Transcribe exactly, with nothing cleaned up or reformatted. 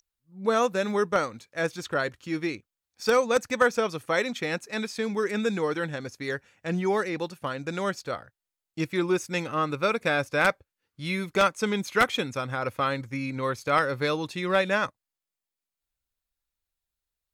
well, then we're boned, as described Q V. So let's give ourselves a fighting chance and assume we're in the Northern Hemisphere and you're able to find the North Star. If you're listening on the Vodacast app, you've got some instructions on how to find the North Star available to you right now.